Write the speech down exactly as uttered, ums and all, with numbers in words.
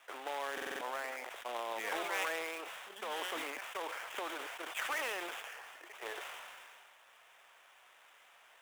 Boomerang, um, yeah. Boomerang. So, so, you, so, so the, the trends.